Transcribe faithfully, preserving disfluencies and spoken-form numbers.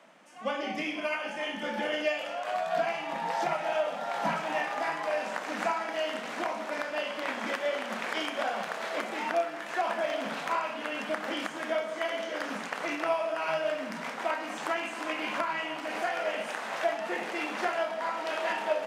When they demonise him for doing it, then shadow cabinet members designing wasn't going to make him give in either. If they couldn't stop him arguing for peace negotiations in Northern Ireland by disgracefully decrying the terrorists, then fifteen shadow cabinet members